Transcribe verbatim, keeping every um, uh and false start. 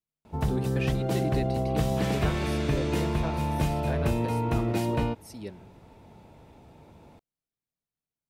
durch verschiedene Identitäten gelang es ihr mehrfach, sich einer Festnahme zu entziehen.